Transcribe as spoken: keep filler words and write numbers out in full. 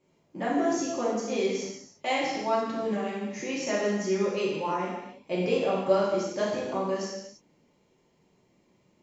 Number sequence is S one two nine three seven zero eight Y and date of birth is thirteen August